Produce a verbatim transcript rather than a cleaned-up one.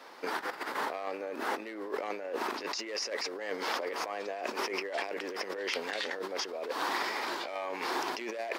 on the new on the, the G S X rim, if I can find that and figure out how to do the conversion. I haven't heard much about it. Um, do that,